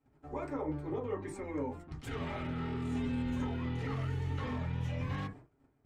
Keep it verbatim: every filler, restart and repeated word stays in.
Welcome to another episode of